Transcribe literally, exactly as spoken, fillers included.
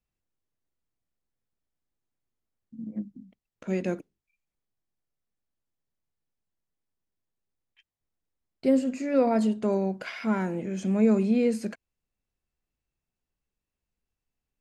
嗯，可以的。电视剧的话，其实都看，有什么有意思